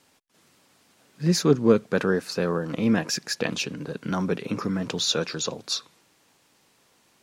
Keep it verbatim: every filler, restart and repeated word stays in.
This would work better if there were an Emacs extension that numbered incremental search results.